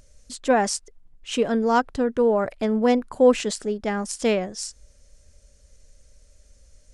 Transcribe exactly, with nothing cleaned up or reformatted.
Stressed, she unlocked her door and went cautiously downstairs.